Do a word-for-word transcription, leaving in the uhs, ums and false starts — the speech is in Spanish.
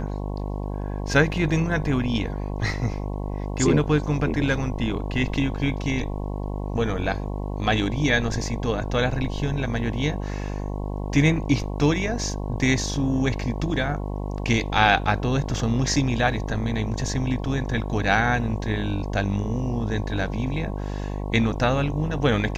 Sabes que yo tengo una teoría. Qué sí, bueno poder compartirla sí. contigo. Que es que yo creo que, bueno, la mayoría, no sé si todas, todas las religiones, la mayoría, tienen historias de su escritura que a, a todo esto son muy similares también. Hay mucha similitud entre el Corán, entre el Talmud, entre la Biblia. He notado algunas, bueno, no es